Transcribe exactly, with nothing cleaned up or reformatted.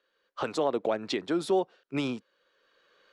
很重要的关键，就是说你